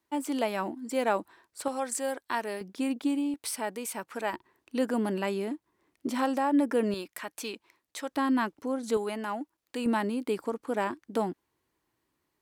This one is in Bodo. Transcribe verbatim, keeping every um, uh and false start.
जिल्लायाव, जेराव सहरजोर आरो गिरगिरी फिसा दैसाफोरा लोगो मोनलायो, झालदा नोगोरनि खाथि छोटा नागपुर जौयेनाव दैमानि दैखरफोरा दं।